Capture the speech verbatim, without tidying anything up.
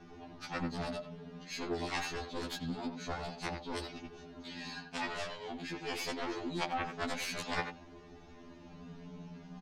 传教是为他所做成所造作的。呃，我们是对神的荣耀而活的时代。